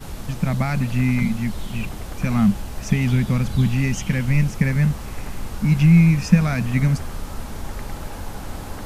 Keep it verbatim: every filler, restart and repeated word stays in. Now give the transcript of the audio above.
de trabalho de, de, de, sei lá, seis, oito horas por dia, escrevendo, escrevendo, e de, sei lá, de, digamos,